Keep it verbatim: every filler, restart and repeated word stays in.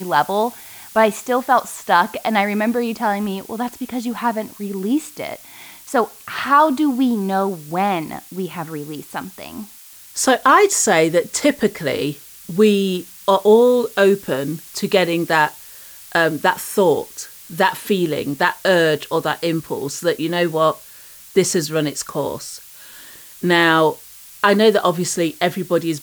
level, but I still felt stuck. And I remember you telling me, well, that's because you haven't released it. So how do we know when we have released something? So I'd say that typically we are all open to getting that um, that thought, that feeling, that urge or that impulse that, you know what, this has run its course. Now, I know that obviously everybody is